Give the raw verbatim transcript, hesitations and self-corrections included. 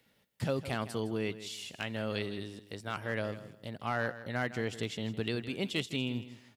co-counsel, which I know is is not heard of in our in our jurisdiction, but it would be interesting